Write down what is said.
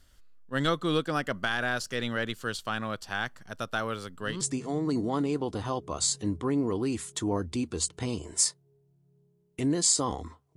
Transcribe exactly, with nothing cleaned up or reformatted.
Rengoku looking like a badass getting ready for his final attack. I thought that was a great... He's the only one able to help us and bring relief to our deepest pains. In this psalm,